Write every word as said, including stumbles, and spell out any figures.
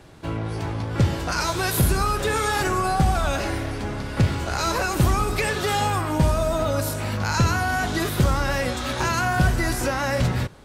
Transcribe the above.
I'm a soldier at war. I have broken down walls. I defined, I designed.